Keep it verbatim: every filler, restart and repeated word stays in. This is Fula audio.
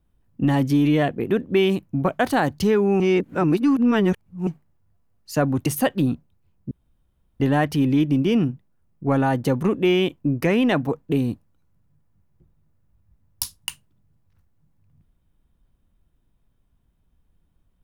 Najeeriyaɓe ɗuuɗɓe mbaɗata tewu heɓa miƴuuɗi manyor sabu te saɗi nde laati leydi ndin walaa jaɓruɗe gayna boɗɗe.